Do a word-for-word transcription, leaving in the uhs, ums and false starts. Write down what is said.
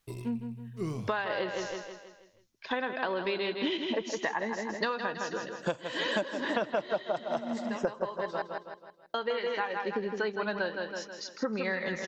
but it's, it's kind of elevated its status. No offense to it. Elevated status because it's like one of the premier